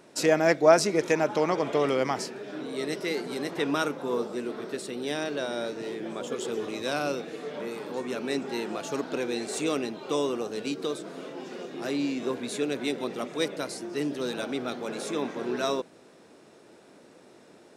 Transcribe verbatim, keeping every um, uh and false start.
Sean adecuadas y que estén a tono con todo lo demás. Y en este, y en este marco de lo que usted señala, de mayor seguridad, eh, obviamente mayor prevención en todos los delitos, hay dos visiones bien contrapuestas dentro de la misma coalición. Por un lado,